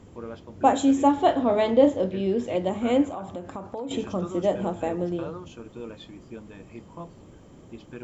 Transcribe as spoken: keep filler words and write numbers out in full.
But she suffered horrendous abuse at the hands of the couple she considered her family.